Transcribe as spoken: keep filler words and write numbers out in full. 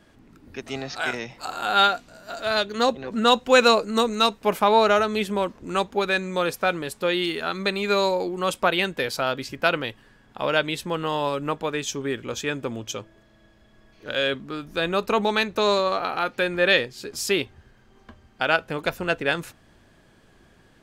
Que tienes que... Uh, uh, uh, no, no, no puedo, no, no, por favor, ahora mismo no pueden molestarme. Estoy, han venido unos parientes a visitarme. Ahora mismo no, no podéis subir, lo siento mucho. Eh, en otro momento atenderé, sí. Ahora tengo que hacer una tirada en...